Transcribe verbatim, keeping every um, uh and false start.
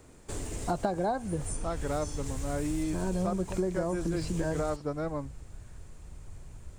Ela tá grávida? Tá grávida, mano. Aí. Caramba, sabe que legal, que é felicidade. De grávida, né, mano?